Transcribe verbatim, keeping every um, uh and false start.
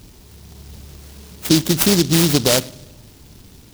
So you can see the views of that